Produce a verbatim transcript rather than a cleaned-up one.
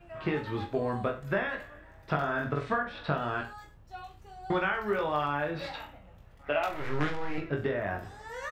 kids was born, but that time, the first time, when I realized that I was really a dad.